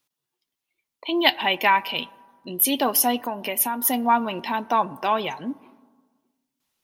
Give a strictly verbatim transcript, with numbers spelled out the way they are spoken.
聽日係假期，唔知道西貢嘅三星灣泳灘多唔多人？